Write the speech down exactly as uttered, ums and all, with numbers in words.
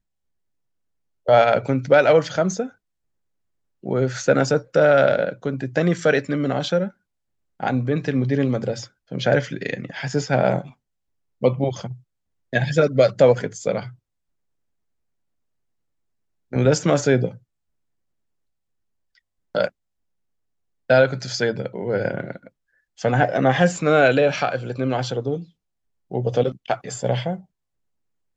فكنت بقى الأول في خمسة، وفي سنة ستة كنت التاني بفرق اتنين من عشرة عن بنت المدير المدرسة. فمش عارف ليه، يعني حاسسها مطبوخة. يعني حاسسها بقى طبخت الصراحة. مدرسة اسمها صيدا. لا أنا كنت في صيدا و... فأنا ح- أنا حاسس إن أنا ليا الحق في الاتنين من عشرة دول، وبطالب بحقي الصراحة.